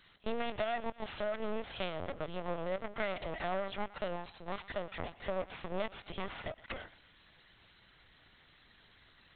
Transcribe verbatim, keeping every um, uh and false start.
He may die with the sword in his hand, but he will never grant an hour's repose to this country till it submits to his scepter.